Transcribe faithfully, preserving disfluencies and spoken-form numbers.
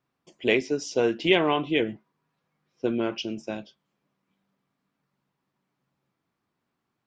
"Most places sell tea around here," the merchant said.